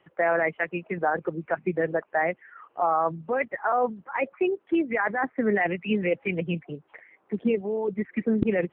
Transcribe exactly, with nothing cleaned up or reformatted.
लगता है और आयशा के किरदार को भी काफी डर लगता है, बट आई थिंक कि ज्यादा सिमिलैरिटीज वैसे नहीं थी, क्योंकि वो जिस किस्म की लड़की